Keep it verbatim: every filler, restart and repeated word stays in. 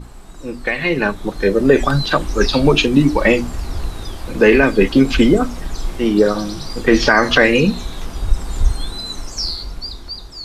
Ừ, cái hay là một cái vấn đề quan trọng ở trong mỗi chuyến đi của em, đấy là về kinh phí á. Thì ờ, cái giá vé